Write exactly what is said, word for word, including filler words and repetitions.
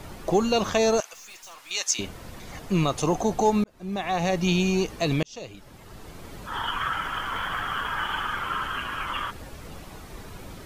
كل الخير في تربيته. نترككم مع هذه المشاهد.